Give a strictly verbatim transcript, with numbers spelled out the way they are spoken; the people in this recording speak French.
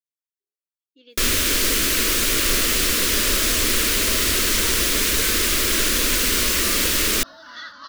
Il est...